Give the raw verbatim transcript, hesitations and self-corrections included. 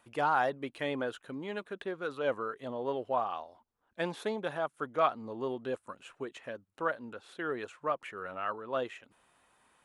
The guide became as communicative as ever in a little while, and seemed to have forgotten the little difference which had threatened a serious rupture in our relations.